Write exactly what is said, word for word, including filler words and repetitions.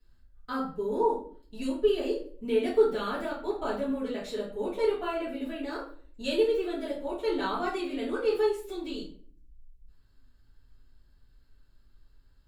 అబ్బో, యుపిఐ నెలకు దాదాపు పదమూడు లక్షల కోట్ల రూపాయల విలువైన ఎనిమిది వందల కోట్ల లావాదేవీలను నిర్వహిస్తుంది.